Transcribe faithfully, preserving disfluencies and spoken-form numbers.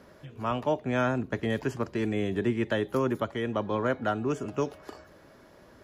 mangkoknya packingnya itu seperti ini. Jadi kita itu dipakein bubble wrap dan dus untuk